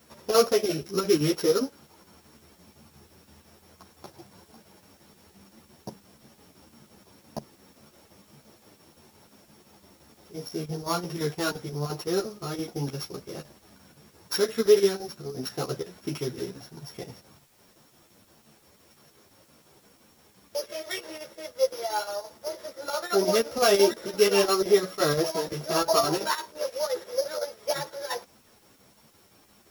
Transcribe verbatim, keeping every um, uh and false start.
They'll take a look at you too. Okay, so you can log into your account if you want to, or you can just look at search for videos, but we just kind of look at featured videos in this case. When you hit play, you get it over here first, and if you tap on it,